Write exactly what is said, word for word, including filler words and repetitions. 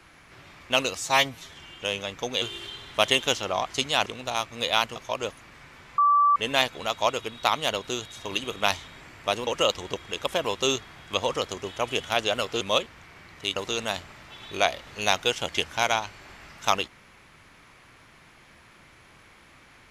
năng lượng xanh, rồi ngành công nghệ, và trên cơ sở đó chính nhà chúng ta Nghệ An chúng ta có được đến nay cũng đã có được đến tám nhà đầu tư thuộc lĩnh vực này, và chúng hỗ trợ thủ tục để cấp phép đầu tư và hỗ trợ thủ tục trong triển khai dự án đầu tư mới. Thì đầu tư này lại là cơ sở triển khai ra khẳng định